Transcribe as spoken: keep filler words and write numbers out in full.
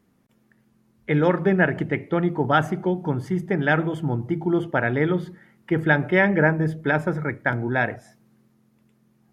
El orden arquitectónico básico consiste en largos montículos paralelos que flanquean grandes plazas rectangulares.